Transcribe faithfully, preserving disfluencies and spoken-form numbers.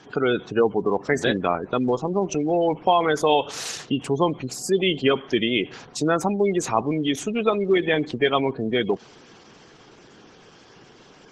를 드려보도록 하겠습니다. 네. 일단 뭐 삼성중공업을 포함해서 이 조선 빅쓰리 기업들이 지난 삼 분기, 사 분기 수주 잔고에 대한 기대감은 굉장히 높